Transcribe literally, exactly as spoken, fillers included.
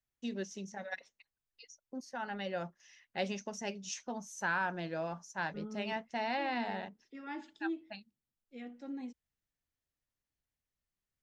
assim, sabe? Eu acho que isso funciona melhor. A gente consegue descansar melhor, sabe? Tem Ah, é, até. eu acho que eu tô na